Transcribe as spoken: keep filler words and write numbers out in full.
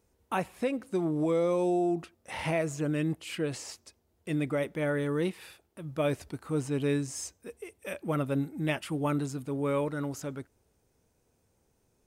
I think the world has an interest in the Great Barrier Reef, both because it is one of the natural wonders of the world and also because